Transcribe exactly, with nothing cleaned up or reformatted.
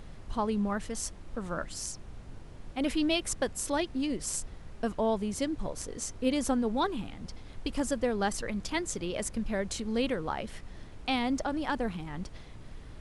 polymorphous reverse. And if he makes but slight use of all these impulses, it is on the one hand because of their lesser intensity as compared to later life, and on the other hand,